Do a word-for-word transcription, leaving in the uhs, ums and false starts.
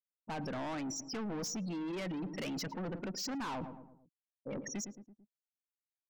padrões que eu vou seguir ali em frente à corrida profissional. É o que vocês